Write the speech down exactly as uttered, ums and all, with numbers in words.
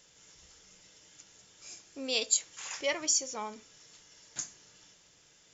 меч первый сезон